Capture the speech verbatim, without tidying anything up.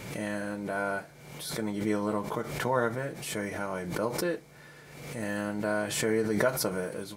and uh, just going to give you a little quick tour of it, show you how I built it, and uh, show you the guts of it as well.